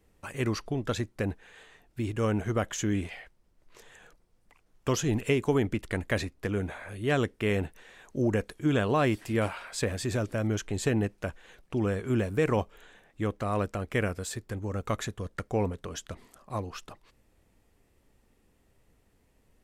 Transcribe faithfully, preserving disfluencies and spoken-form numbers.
Eduskunta sitten vihdoin hyväksyi, tosin ei kovin pitkän käsittelyn jälkeen, uudet Yle-lait, ja sehän sisältää myöskin sen, että tulee Yle-vero, jota aletaan kerätä sitten vuoden kaksituhattakolmetoista alusta.